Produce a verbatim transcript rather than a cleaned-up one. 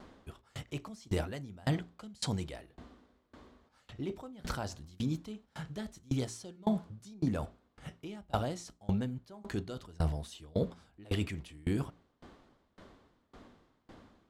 et considère l'animal comme son égal. Les premières traces de divinité datent d'il y a seulement dix mille ans et apparaissent en même temps que d'autres inventions, l'agriculture,